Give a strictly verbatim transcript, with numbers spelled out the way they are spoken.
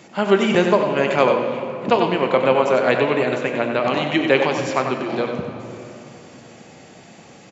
Huh, really? He doesn't talk to me about He talked to me about Gundam once. I, I don't really understand Gundam. I only build them because it's fun to build them.